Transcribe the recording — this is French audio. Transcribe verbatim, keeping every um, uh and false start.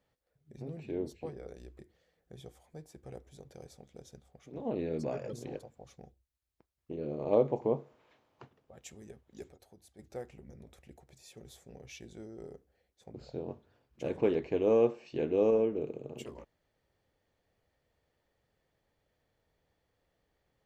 Mais sinon, Ok, niveau sport, il y ok. a, il y a- et sur Fortnite, c'est pas la plus intéressante la scène, franchement. Non, il y a, C'est bah, il y a- agressante, hein, franchement. il y a- Ah ouais, pourquoi? Bah, tu vois, il y a, il y a pas trop de spectacles. Maintenant, toutes les compétitions, elles se font euh, chez eux. euh, Ils sont C'est vrai. devant. Il Tu y vas a voir quoi? Il y a Call of, il y a LoL. euh, tu vas voir